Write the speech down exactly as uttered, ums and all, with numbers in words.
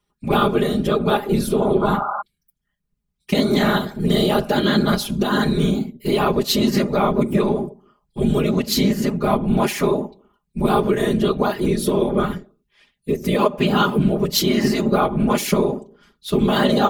bwa burenjo bwa izooba. Kenya neyatana na Sudani eya bukiizi bwa buryo omuri bukiizi bwa bumosho bwa burenjo bwa izooba. Ethiopia omu bukiizi bwa bumosho, Somalia